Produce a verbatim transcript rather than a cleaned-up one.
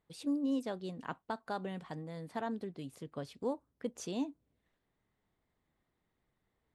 심리적인 압박감을 받는 사람들도 있을 것이고, 그치?